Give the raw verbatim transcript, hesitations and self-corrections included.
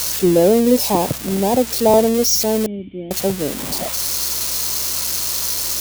slowly tap, not a cloud in the sun or a breath of wind.